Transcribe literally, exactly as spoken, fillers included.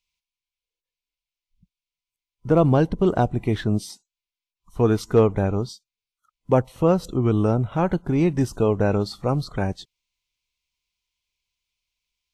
There are multiple applications for these curved arrows, but first we will learn how to create these curved arrows from scratch.